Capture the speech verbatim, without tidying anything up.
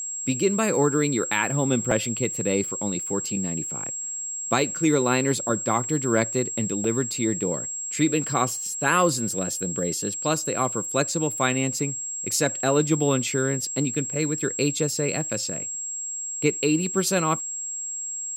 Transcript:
Begin by ordering your at-home impression kit today for only fourteen ninety-five. Byte Clear aligners are doctor-directed and delivered to your door. Treatment costs thousands less than braces, plus they offer flexible financing, accept eligible insurance, and you can pay with your H S A F S A. Get eighty percent off.